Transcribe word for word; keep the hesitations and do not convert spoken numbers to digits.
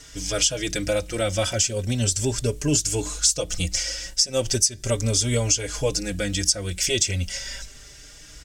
W Warszawie temperatura waha się od minus dwóch do plus dwóch stopni. Synoptycy prognozują, że chłodny będzie cały kwiecień.